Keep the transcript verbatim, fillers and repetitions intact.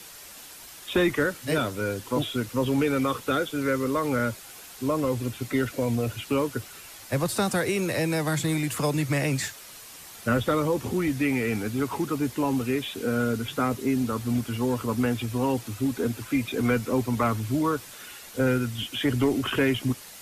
Zeker. Nee. Ja, we, het, was, het was om middernacht thuis, dus we hebben lang, uh, lang over het verkeersplan uh, gesproken. En wat staat daarin en uh, waar zijn jullie het vooral niet mee eens? Nou, er staan een hoop goede dingen in. Het is ook goed dat dit plan er is. Uh, er staat in dat we moeten zorgen dat mensen vooral te voet en te fiets en met openbaar vervoer uh, zich door Oegstgeest moeten